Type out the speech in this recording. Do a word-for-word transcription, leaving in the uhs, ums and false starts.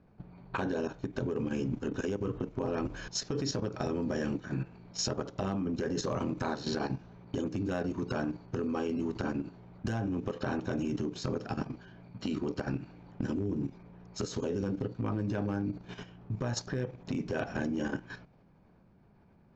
adalah kita bermain, bergaya, berpetualang seperti sahabat alam membayangkan. Sahabat alam menjadi seorang Tarzan yang tinggal di hutan, bermain di hutan, dan mempertahankan hidup sahabat alam di hutan. Namun, sesuai dengan perkembangan zaman, Basecraft tidak hanya